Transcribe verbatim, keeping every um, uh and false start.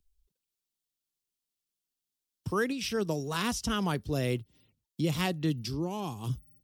Pretty sure the last time I played, you had to draw